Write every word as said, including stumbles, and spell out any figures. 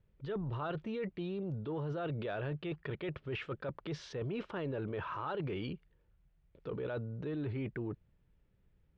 जब भारतीय टीम दो हज़ार ग्यारह के क्रिकेट विश्व कप के सेमीफाइनल में हार गई तो मेरा दिल ही टूट